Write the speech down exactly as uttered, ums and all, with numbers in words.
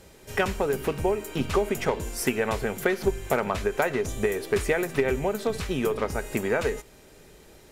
campo de fútbol y coffee shop. Síganos en Facebook para más detalles de especiales de almuerzos y otras actividades.